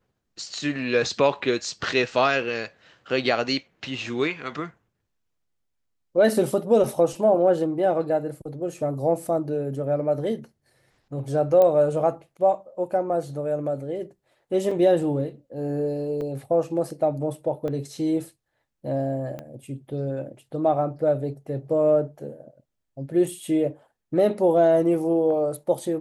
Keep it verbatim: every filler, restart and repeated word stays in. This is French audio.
C'est-tu le sport que tu préfères euh, regarder puis jouer un peu? Ouais, c'est le football. Franchement, moi, j'aime bien regarder le football. Je suis un grand fan de, du Real Madrid. Donc, j'adore. euh, Je rate pas aucun match de Real Madrid. Et j'aime bien jouer. Euh, franchement, c'est un bon sport collectif. Euh, tu te, tu te marres un peu avec tes potes. En plus, tu, même pour un niveau euh, sportif